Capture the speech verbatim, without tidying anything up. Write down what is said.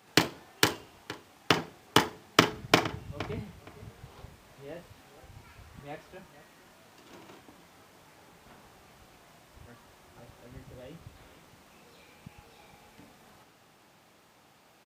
Okay. Yes. Next. I will try.